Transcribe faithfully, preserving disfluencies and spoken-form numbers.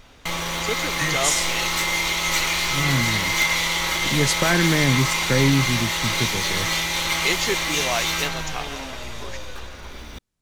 Such a dumb name. Mm. Yeah, Spider-Man is crazy to keep it there. It should be like in the title.